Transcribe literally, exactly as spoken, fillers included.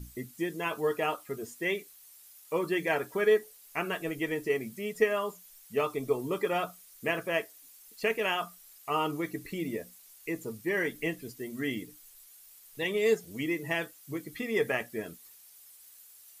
It did not work out for the state. O J got acquitted. I'm not going to get into any details. Y'all can go look it up. Matter of fact, check it out on Wikipedia. It's a very interesting read. Thing is, we didn't have Wikipedia back then.